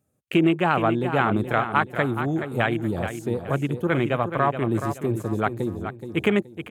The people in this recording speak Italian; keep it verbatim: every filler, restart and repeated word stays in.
che negava il legame tra acca i vu e AIDS o addirittura negava proprio l'esistenza dell'acca i vu e che met-